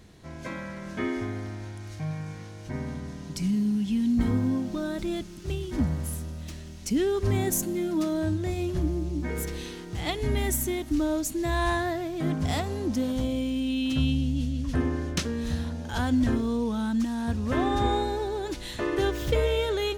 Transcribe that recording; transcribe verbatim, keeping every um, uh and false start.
Do you know what it means to miss New Orleans and miss it most night and day? I know I'm not wrong. The feeling